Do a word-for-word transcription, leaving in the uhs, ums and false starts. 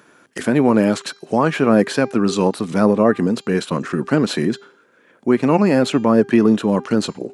If anyone asks, why should I accept the results of valid arguments based on true premises, we can only answer by appealing to our principle.